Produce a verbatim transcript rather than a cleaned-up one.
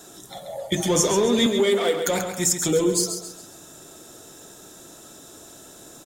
It was only when I got this close